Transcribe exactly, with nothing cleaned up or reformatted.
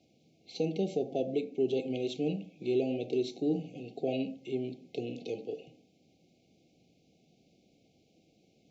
Centre for Public Project Management, Geylang Methodist School, and Kwan Im Tng Temple.